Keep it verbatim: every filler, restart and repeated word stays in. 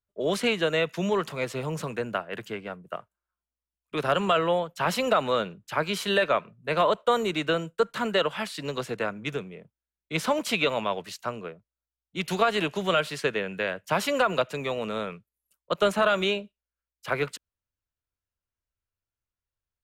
오 세 이전에 부모를 통해서 형성된다 이렇게 얘기합니다. 그리고 다른 말로 자신감은 자기 신뢰감, 내가 어떤 일이든 뜻한 대로 할 수 있는 것에 대한 믿음이에요. 이 성취 경험하고 비슷한 거예요. 이 두 가지를 구분할 수 있어야 되는데, 자신감 같은 경우는 어떤 사람이 자격증